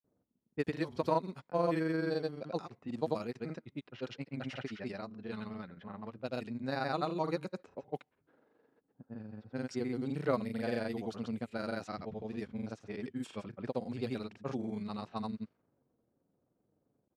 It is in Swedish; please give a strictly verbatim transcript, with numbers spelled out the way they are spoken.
Peter Jonsson har ju alltid varit den ytterst engagerad människan. Han har varit väldigt nära laget och jag skrev min krönika igår som ni kan läsa på v d punkt se utförligt om hela situationen att han